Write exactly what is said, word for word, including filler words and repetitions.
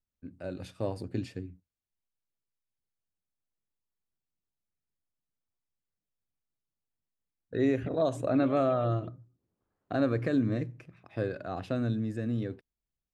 الأشخاص وكل شيء. إيه خلاص، أنا ب... أنا بكلمك ح- عشان الميزانية.